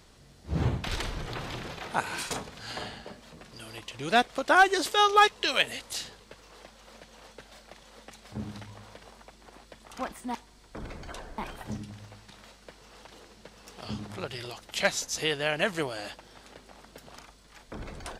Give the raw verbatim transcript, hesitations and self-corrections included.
Ah, no need to do that, but I just felt like doing it. What's next? Oh, bloody locked chests here, there, and everywhere.